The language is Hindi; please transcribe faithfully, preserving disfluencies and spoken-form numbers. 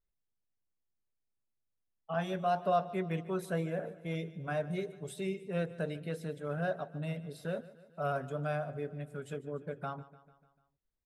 हाँ, ये बात तो आपकी बिल्कुल सही है कि मैं भी उसी अ, तरीके से जो है अपने इस अ, जो मैं अभी अपने फ्यूचर गोल पे काम